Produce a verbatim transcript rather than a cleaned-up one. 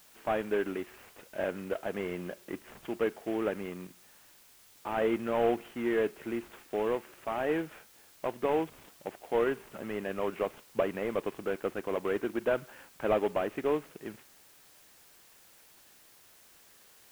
Finder list. And I mean, it's super cool. I mean, I know here at least four or five of those, of course. I mean, I know just by name, but also because I collaborated with them. Pelago Bicycles.